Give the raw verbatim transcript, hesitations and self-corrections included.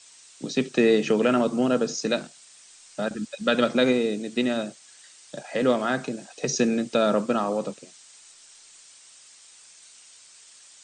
وسبت شغلانه مضمونه، بس لا، بعد بعد ما تلاقي ان الدنيا حلوه معاك، هتحس ان انت ربنا عوضك يعني.